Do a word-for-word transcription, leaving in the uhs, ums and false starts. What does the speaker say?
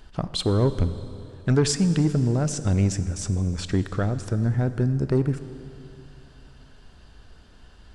Shops were open, and there seemed even less uneasiness among the street crowds than there had been the day before.